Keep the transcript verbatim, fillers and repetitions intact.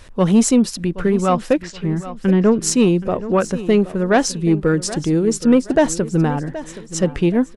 Well, he seems to be pretty well fixed here, and I don't see but what the thing for the rest of you birds to do is to make the best of the matter, said Peter.